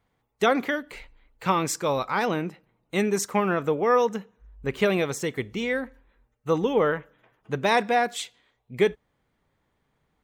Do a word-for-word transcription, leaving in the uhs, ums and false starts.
Dunkirk, Kong Skull Island, In This Corner of the World, The Killing of a Sacred Deer, The Lure, The Bad Batch, Good